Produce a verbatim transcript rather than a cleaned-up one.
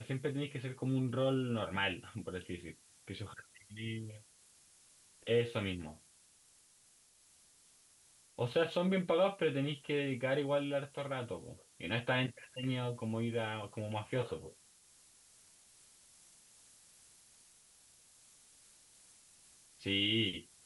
siempre tenéis que ser como un rol normal, por así decir. Que se Eso mismo. O sea, son bien pagados, pero tenéis que dedicar igual harto rato, po. Y no es tan entretenido como ir a, como mafioso, po. Sí.